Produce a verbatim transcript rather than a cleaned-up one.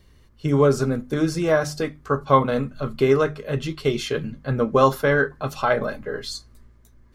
He was an enthusiastic proponent of Gaelic education and the welfare of Highlanders.